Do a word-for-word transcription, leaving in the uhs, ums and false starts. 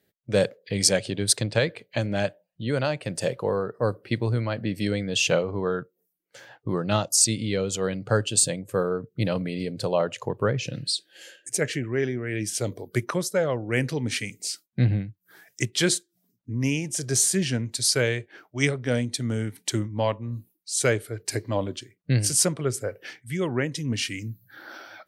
that executives can take and that you and I can take, or or people who might be viewing this show who are who are not C E Os or in purchasing for, you know, medium to large corporations? It's actually really, really simple. Because they are rental machines, mm-hmm. it just needs a decision to say, we are going to move to modern, safer technology. Mm-hmm. It's as simple as that. If you're a renting machine,